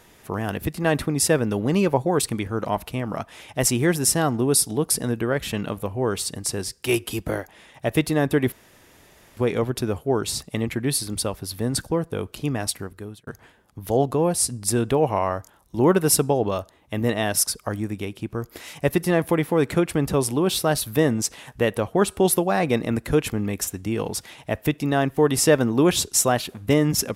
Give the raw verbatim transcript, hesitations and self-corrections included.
for round. At fifty-nine twenty-seven, the whinny of a horse can be heard off camera. As he hears the sound, Lewis looks in the direction of the horse and says, "Gatekeeper." At fifty-nine thirty, way over to the horse and introduces himself as Vinz Clortho, Keymaster of Gozer, Volgos Zodohar, Lord of the Sebulba, and then asks, "Are you the gatekeeper?" At fifty-nine forty-four, the coachman tells Lewis slash Vinz that the horse pulls the wagon and the coachman makes the deals. At fifty-nine forty-seven, Lewis slash Vinz